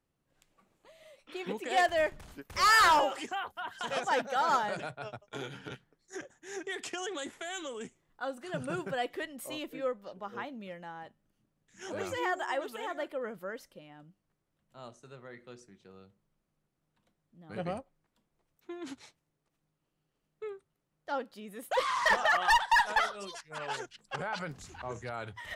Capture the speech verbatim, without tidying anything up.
Keep it okay. together. Ow! Oh my god. You're killing my family. I was gonna move, but I couldn't see if you were b behind me or not. I wish they had. I wish they had like a reverse cam. Oh, so they're very close to each other. No. Uh -huh. Oh Jesus! uh -oh. What happened? Oh God!